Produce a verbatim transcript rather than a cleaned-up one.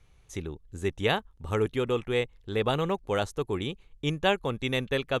ছিলো যেতিয়া ভাৰতীয় দলটোৱে লেবাননক পৰাস্ত কৰি ইণ্টাৰকণ্টিনেণ্টেল কাপ